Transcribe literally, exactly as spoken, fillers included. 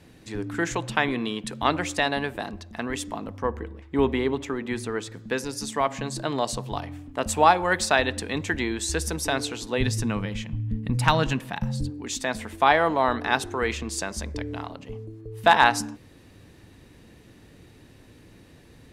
you the crucial time you need to understand an event and respond appropriately. You will be able to reduce the risk of business disruptions and loss of life. That's why we're excited to introduce System Sensor's latest innovation, Intelligent FAST, which stands for Fire Alarm Aspiration Sensing Technology. FAST